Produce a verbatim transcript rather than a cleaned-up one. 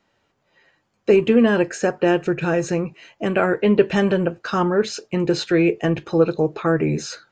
They do not accept advertising and are independent of commerce, industry, and political parties.